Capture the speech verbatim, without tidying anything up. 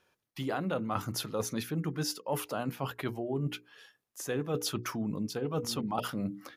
die anderen machen zu lassen. Ich finde, du bist oft einfach gewohnt, selber zu tun und selber mhm. zu machen.